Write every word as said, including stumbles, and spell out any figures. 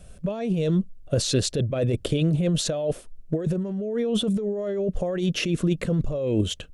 By him, assisted by the king himself, were the memorials of the royal party chiefly composed.